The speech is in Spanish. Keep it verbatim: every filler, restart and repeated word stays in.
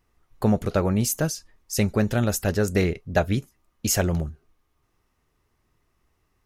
Como protagonistas se encuentran las tallas de David y Salomón.